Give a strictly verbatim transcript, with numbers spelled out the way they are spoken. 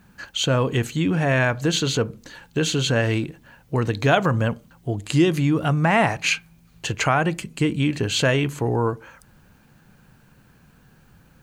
So if you have, this is a, this is a, where the government will give you a match to try to get you to save for